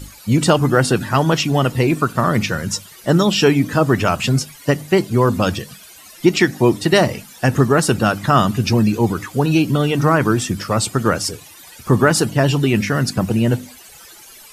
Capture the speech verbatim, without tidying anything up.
You tell Progressive how much you want to pay for car insurance, and they'll show you coverage options that fit your budget. Get your quote today at Progressive dot com to join the over twenty-eight million drivers who trust Progressive. Progressive Casualty Insurance Company and